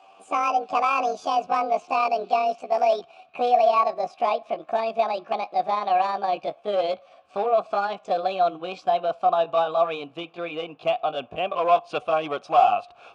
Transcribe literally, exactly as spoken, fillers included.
Side and Kalani, Shaz won the start and goes to the lead. Clearly out of the straight from Clay Valley, Granite Nirvana Armo to third. Four or five to Leon Wish. They were followed by Laurie and Victory. Then Catlin and Pamela Rock's the favourites last.